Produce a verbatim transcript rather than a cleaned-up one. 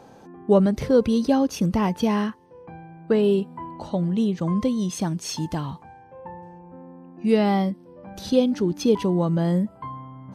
我们特别邀请大家为孔丽蓉的意向祈祷，愿天主借着我们